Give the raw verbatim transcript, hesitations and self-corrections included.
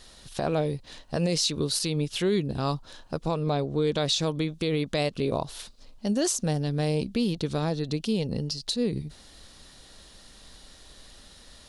fellow, unless you will see me through now, upon my word I shall be very badly off. And this manor may be divided again into two.